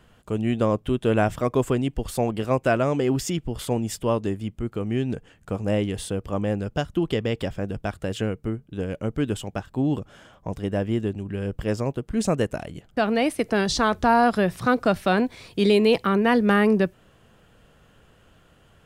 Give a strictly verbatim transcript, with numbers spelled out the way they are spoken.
Connu dans toute la francophonie pour son grand talent, mais aussi pour son histoire de vie peu commune, Corneille se promène partout au Québec afin de partager un peu de, un peu de son parcours. André David nous le présente plus en détail. Corneille, c'est un chanteur francophone. Il est né en Allemagne de